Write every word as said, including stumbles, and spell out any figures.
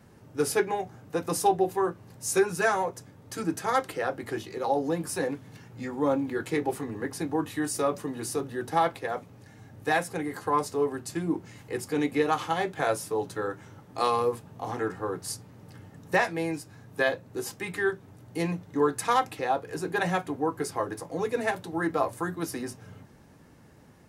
The signal that the subwoofer sends out to the top cap, because it all links in, you run your cable from your mixing board to your sub, from your sub to your top cap, that's going to get crossed over too. It's going to get a high pass filter of one hundred hertz. That means that the speaker in your top cap isn't going to have to work as hard. It's only going to have to worry about frequencies